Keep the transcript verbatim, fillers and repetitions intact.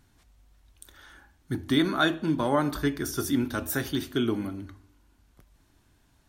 Mit dem alten Bauerntrick ist es ihm tatsächlich gelungen.